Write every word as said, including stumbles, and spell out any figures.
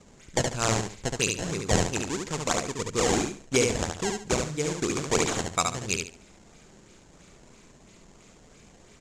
đồng thời thực hiện có hiệu quả nghị quyết không bảy của Chính phủ về sản xuất giống với chuỗi giá trị sản phẩm nông nghiệp.